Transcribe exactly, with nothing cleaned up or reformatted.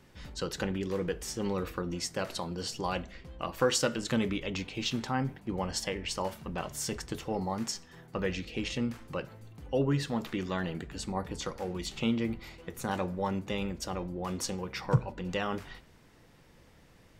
So it's going to be a little bit similar for these steps on this slide. Uh, first step is going to be education time. You want to set yourself about six to twelve months of education, but always want to be learning because markets are always changing. It's not a one thing, it's not a one single chart up and down.